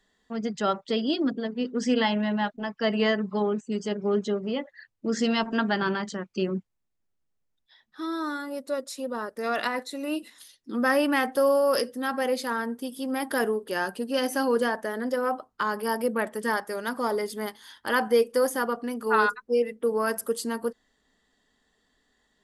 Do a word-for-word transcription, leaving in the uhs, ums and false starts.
मुझे जॉब चाहिए, मतलब कि उसी लाइन में मैं अपना करियर गोल, फ्यूचर गोल जो भी है उसी में अपना बनाना चाहती हूँ। हाँ, ये तो अच्छी बात है। और एक्चुअली भाई मैं तो इतना परेशान थी कि मैं करूँ क्या, क्योंकि ऐसा हो जाता है ना जब आप आगे आगे बढ़ते जाते हो ना कॉलेज में, और आप देखते हो सब अपने गोल्स हाँ। के टुवर्ड्स कुछ ना कुछ